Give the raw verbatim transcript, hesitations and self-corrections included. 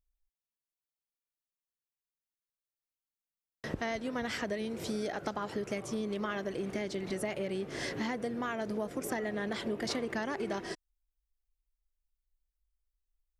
اليوم نحن حاضرين في الطبعة واحد وثلاثين لمعرض الإنتاج الجزائري. هذا المعرض هو فرصة لنا نحن كشركة رائدة